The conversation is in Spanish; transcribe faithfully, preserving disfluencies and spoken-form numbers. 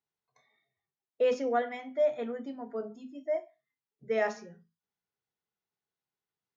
Es igualmente el último pontífice de Asia.